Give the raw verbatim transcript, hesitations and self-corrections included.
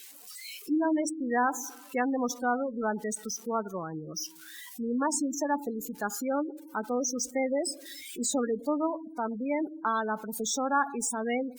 y la honestidad que han demostrado durante estos cuatro años. Mi más sincera felicitación a todos ustedes y sobre todo también a la profesora Isabel